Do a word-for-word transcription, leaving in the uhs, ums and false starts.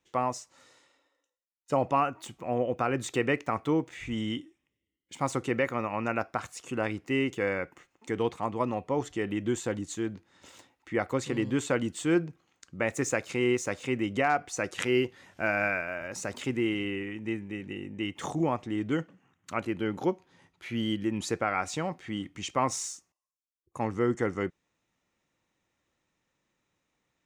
Je pense... On, parle, tu, on, on parlait du Québec tantôt, puis je pense au Québec, on, on a la particularité que, que d'autres endroits n'ont pas, où il y a les deux solitudes. Puis à cause qu'il y a mmh. les deux solitudes, ben, tu sais, ça crée, ça crée des gaps, ça crée, euh, ça crée des, des, des, des, des trous entre les deux, entre les deux groupes, puis une séparation. Puis, puis je pense qu'on le veuille ou qu'on le veuille